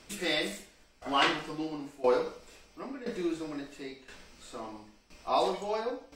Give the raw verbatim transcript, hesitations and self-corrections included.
pan lined with aluminum foil. What I'm going to do is I'm going to take some olive oil,